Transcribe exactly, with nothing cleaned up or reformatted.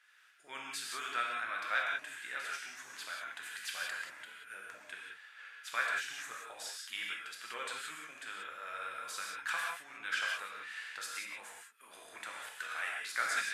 und würde dann einmal drei Punkte für die erste Stufe und zwei Punkte für die zweite Punkte, äh, Punkte, zweite Stufe ausgeben. Das bedeutet fünf Punkte äh, aus seinem Kraftpool und er schafft dann das Ding auf, runter auf drei. Das Ganze